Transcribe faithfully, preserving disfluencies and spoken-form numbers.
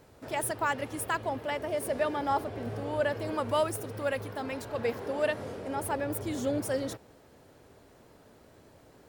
Que essa quadra aqui está completa, recebeu uma nova pintura, tem uma boa estrutura aqui também de cobertura e nós sabemos que juntos a gente